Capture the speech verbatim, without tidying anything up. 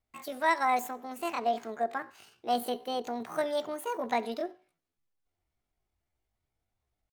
Tu voir euh, son concert avec ton copain, mais c'était ton premier concert ou pas du tout?